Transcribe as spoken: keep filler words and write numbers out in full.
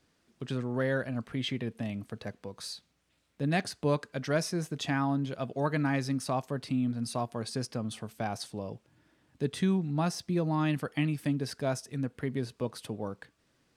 which is a rare and appreciated thing for tech books. The next book addresses the challenge of organizing software teams and software systems for fast flow. The two must be aligned for anything discussed in the previous books to work.